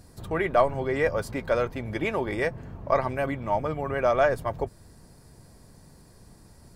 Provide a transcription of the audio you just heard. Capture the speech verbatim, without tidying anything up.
थोड़ी डाउन हो गई है और इसकी कलर थीम ग्रीन हो गई है और हमने अभी नॉर्मल मोड में डाला है। इसमें आपको